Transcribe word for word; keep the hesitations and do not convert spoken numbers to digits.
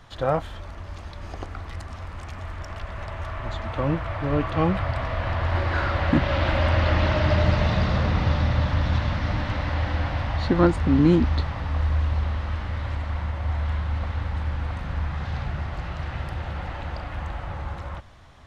Stuff. That's my tongue, the right tongue. She wants the meat.